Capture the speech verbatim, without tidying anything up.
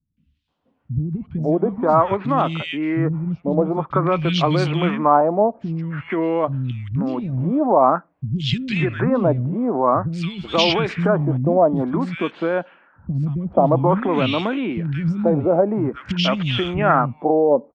буде ця ознака. І ми можемо сказати, але ж ми знаємо, що ну, діва, єдина діва за увесь час існування людства – це саме благословенна Марія. Та й взагалі вчення про